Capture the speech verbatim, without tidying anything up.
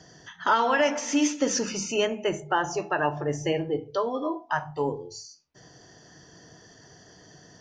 Ahora existe suficiente espacio para ofrecer de todo a todos.